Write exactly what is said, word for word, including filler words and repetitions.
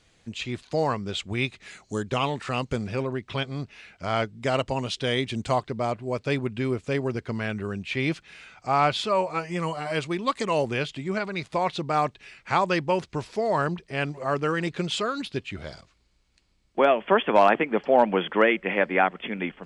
Chief Forum this week, where Donald Trump and Hillary Clinton uh, got up on a stage and talked about what they would do if they were the commander-in-chief. Uh, so, uh, you know, as we look at all this, do you have any thoughts about how they both performed, and are there any concerns that you have? Well, first of all, I think the forum was great to have the opportunity for